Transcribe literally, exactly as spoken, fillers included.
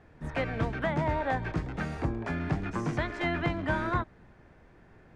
It's getting no better since you've been gone.